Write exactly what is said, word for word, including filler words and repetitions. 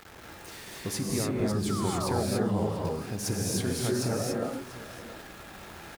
The C P R business reporter Sarah Hall has said